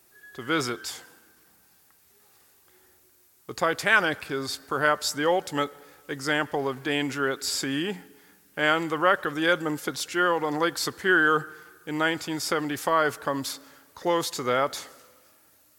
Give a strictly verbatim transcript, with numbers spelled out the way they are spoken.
to visit. The Titanic is perhaps the ultimate example of danger at sea, and the wreck of the Edmund Fitzgerald on Lake Superior in nineteen seventy-five comes close to that.